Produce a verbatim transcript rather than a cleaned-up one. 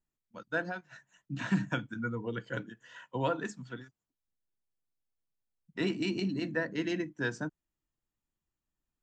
ما ده الهبد ده الهبد اللي انا بقول لك عليه. هو الاسم فريد. ايه ايه ايه ايه ده، ايه ليله سنه؟